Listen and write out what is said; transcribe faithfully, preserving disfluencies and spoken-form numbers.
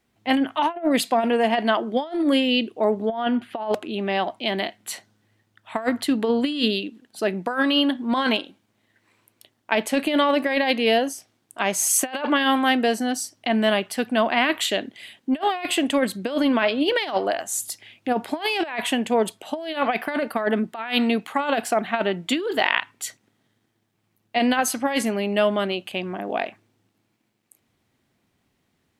and an autoresponder that had not one lead or one follow-up email in it. Hard to believe. It's like burning money. I took in all the great ideas. I set up my online business, and then I took no action. No action towards building my email list. You know, plenty of action towards pulling out my credit card and buying new products on how to do that. And not surprisingly, no money came my way.